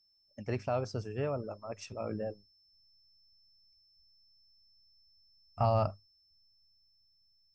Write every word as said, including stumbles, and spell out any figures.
انت ليك في الالعاب الاستراتيجيه ولا مالكش في الالعاب اللي هي؟ اه